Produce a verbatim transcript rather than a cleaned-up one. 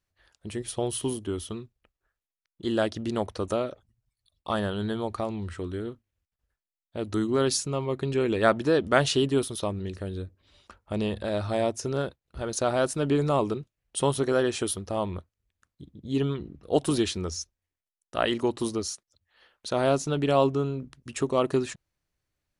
Çünkü sonsuz diyorsun. İlla ki bir noktada aynen önemi o kalmamış oluyor. Ya, duygular açısından bakınca öyle. Ya bir de ben şey diyorsun sandım ilk önce. Hani e, hayatını ha mesela hayatına birini aldın. Sonsuza kadar yaşıyorsun, tamam mı? yirmi otuz yaşındasın. Daha ilk otuzdasın. Mesela hayatına biri aldığın birçok arkadaşın